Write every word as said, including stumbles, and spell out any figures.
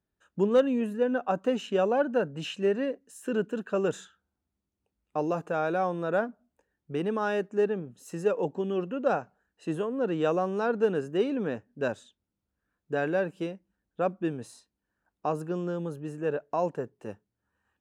Bunların yüzlerini ateş yalar da dişleri sırıtır kalır. Allah Teala onlara benim ayetlerim size okunurdu da siz onları yalanlardınız değil mi der. Derler ki Rabbimiz azgınlığımız bizleri alt etti.